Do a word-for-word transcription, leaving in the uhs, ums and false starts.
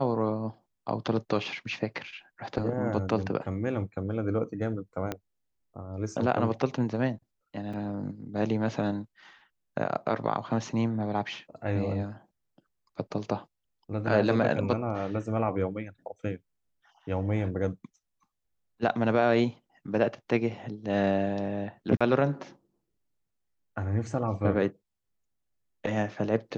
او او تلتاشر مش فاكر، رحت يا دي بطلت بقى. مكملة مكملة دلوقتي جامد كمان. آه لسه لا انا مكمل. بطلت من زمان، يعني انا بقالي مثلا اربع او خمس سنين ما بلعبش أيوه أيوه. يعني. بطلتها. لا ده أنا آه، عايز أقول لما لك إن بط... أنا لازم ألعب يوميا حرفيا، يوميا بجد. لا ما انا بقى ايه، بدأت اتجه ل لفالورانت. أنا نفسي ألعب فالورانت. فبقيت آه، فلعبت